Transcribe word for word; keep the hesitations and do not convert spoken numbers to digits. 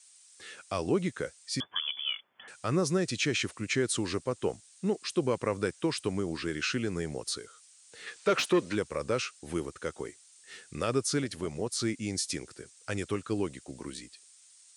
А логика, она, знаете, чаще включается уже потом, ну, чтобы оправдать то, что мы уже решили на эмоциях. Так что для продаж вывод какой? Надо целить в эмоции и инстинкты, а не только логику грузить.